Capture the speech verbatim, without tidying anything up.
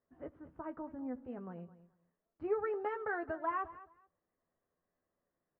It's the cycles in your family. Do you remember the last